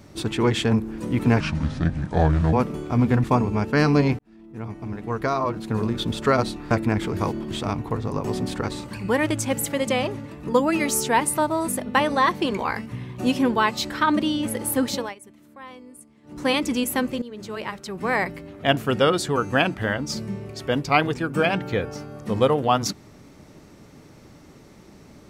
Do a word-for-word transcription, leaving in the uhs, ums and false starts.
situation, you can actually be thinking, oh, you know what, I'm gonna have fun with my family, you know, I'm gonna work out, it's gonna relieve some stress. That can actually help um, cortisol levels and stress. What are the tips for the day? Lower your stress levels by laughing more. You can watch comedies, socialize with friends, plan to do something you enjoy after work. And for those who are grandparents, spend time with your grandkids, the little ones